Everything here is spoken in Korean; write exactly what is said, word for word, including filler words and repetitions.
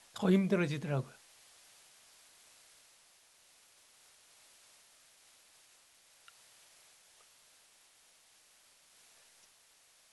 더 힘들어지더라고요.